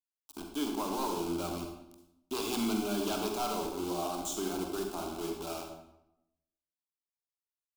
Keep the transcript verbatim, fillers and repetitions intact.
did quite well, and um, yeah, him and uh, Yabetaro, who uh, I'm sure you had a great time with. Uh,